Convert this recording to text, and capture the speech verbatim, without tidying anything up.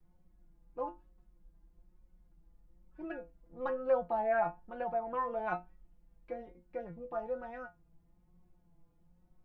แล้วเฮ้ยมันมันเร็วไปอ่ะมันเร็วไปมากๆเลยอ่ะแกแกอย่าเพิ่งไปได้ไหมอ่ะ